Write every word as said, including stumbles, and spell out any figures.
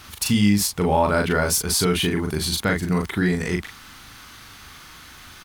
tease the wallet address associated with a suspected North Korean A P